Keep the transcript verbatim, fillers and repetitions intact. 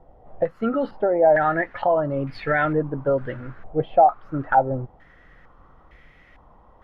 A single-story Ionic colonnade surrounded the building, with shops and taverns.